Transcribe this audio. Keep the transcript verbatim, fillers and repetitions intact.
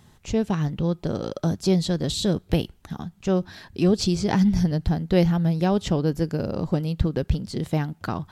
缺乏很多的呃建设的设备，好，就尤其是安能的团队，他们要求的这个混凝土的品质非常高，